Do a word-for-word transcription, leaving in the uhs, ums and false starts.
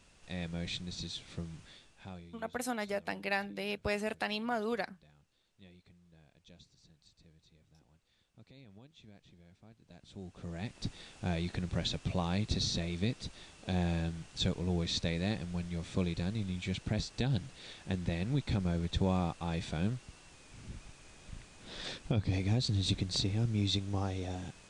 emotion. This is from how you Una persona ya tan grande puede ser tan inmadura. You know, you can uh, adjust the sensitivity of that one. Okay, and once you've actually verified that that's all correct, uh, you can press apply to save it. Um, so it will always stay there, and when you're fully done, you just press done. And then we come over to our iPhone. Okay guys, and as you can see, I'm using my uh,